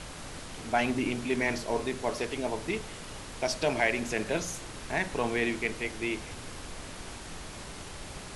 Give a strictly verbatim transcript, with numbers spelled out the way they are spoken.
buying the implements or the for setting up of the custom hiding centers, eh, from where you can take the